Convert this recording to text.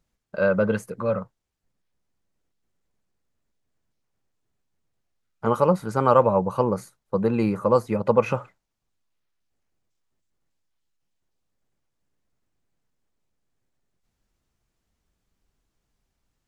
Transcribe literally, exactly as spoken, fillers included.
آه بدرس تجارة. انا خلاص في سنة رابعة وبخلص، فاضل لي خلاص يعتبر شهر.